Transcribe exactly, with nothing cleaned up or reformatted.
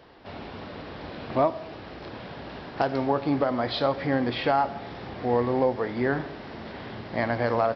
Well, I've been working by myself here in the shop for a little over a year, and I've had a lot of